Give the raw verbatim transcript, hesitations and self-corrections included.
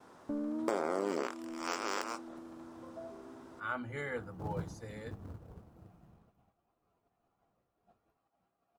"I'm here," the boy said.